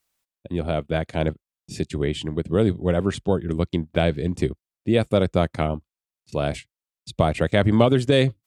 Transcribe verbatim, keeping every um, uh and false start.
And you'll have that kind of situation with really whatever sport you're looking to dive into. the athletic dot com slash spy track. Happy Mother's Day